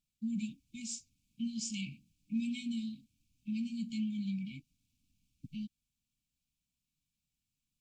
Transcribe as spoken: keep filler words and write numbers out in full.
Mira, pues no sé, mañana, mañana tengo libre.